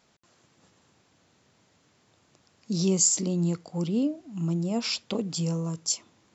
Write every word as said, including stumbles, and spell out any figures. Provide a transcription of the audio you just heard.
если не кури мне что делать